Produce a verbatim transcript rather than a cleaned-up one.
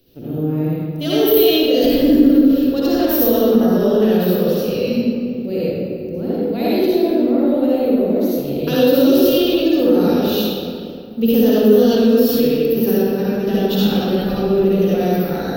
I don't know why. The only thing that one time I saw Marvel when I was roller skating. Wait, what? Why are you doing Marvel when you were roller skating? I was roller skating in the garage because I was living on the street because I'm, I'm a dumb child and I probably would have been hit by a car.